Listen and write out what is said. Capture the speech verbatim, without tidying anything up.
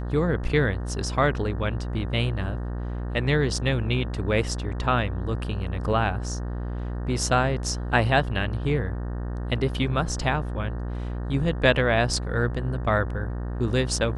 Your appearance is hardly one to be vain of, and there is no need to waste your time looking in a glass. Besides, I have none here, and if you must have one, you had better ask Urban the barber, who lives over